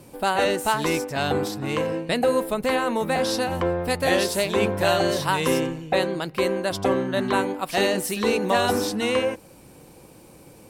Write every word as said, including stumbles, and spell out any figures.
Es liegt am Schnee. Wenn du vom Thermowäsche fette es Schenkel hast, wenn man Kinder stundenlang auf Schienen ziehen muss. Am Schnee.